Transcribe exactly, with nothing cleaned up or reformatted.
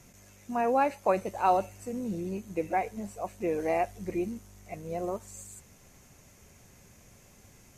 My wife pointed out to me the brightness of the red, green, and yellows.